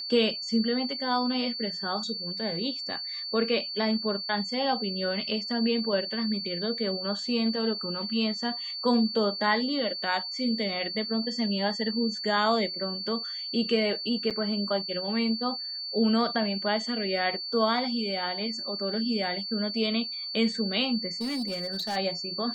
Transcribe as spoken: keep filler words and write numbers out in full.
que simplemente cada uno haya expresado su punto de vista, porque la importancia de la opinión es también poder transmitir lo que uno siente o lo que uno piensa con total libertad, sin tener de pronto ese miedo a ser juzgado de pronto y que, y que pues en cualquier momento uno también pueda desarrollar todas las ideales o todos los ideales que uno tiene en su mente, ¿sí me entiendes? O sea, y así